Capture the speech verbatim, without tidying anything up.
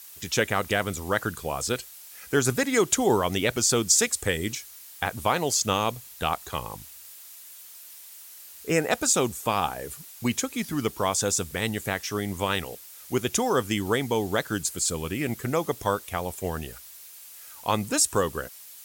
To check out Gavin's record closet, there's a video tour on the episode six page at vinyl snob dot com. In episode five, we took you through the process of manufacturing vinyl with a tour of the Rainbow Records facility in Canoga Park, California. On this program,